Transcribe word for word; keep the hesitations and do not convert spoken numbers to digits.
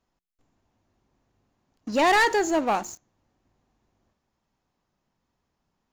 Я рада за вас!